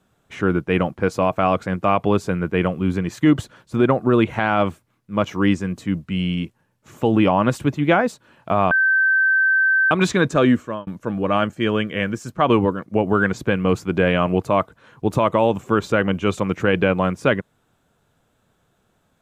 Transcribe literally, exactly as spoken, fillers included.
sure that they don't piss off Alex Anthopoulos and that they don't lose any scoops. So they don't really have much reason to be fully honest with you guys. Uh, I'm just going to tell you from from what I'm feeling, and this is probably what we're, what we're going to spend most of the day on. We'll talk we'll talk all of the first segment just on the trade deadline. Second,